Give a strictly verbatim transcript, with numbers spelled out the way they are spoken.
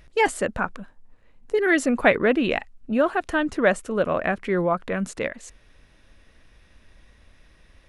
"Yes," said Papa. "Dinner isn't quite ready yet. You'll have time to rest a little after your walk downstairs."